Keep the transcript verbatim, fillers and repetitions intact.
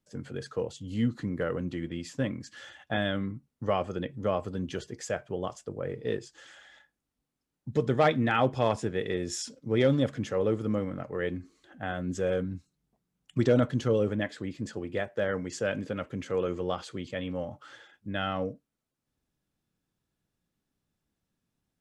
for this course. You can go and do these things, um, rather than it, rather than just accept, well, that's the way it is. But the right now part of it is we only have control over the moment that we're in, and um, we don't have control over next week until we get there, and we certainly don't have control over last week anymore. Now,